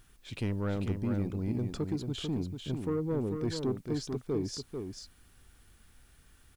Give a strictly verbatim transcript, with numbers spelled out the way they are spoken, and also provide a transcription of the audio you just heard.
She came round she came obediently and, and took his machine, and for a moment they stood face to face.